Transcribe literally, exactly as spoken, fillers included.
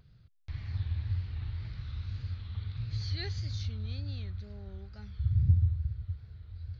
Все сочинения долго.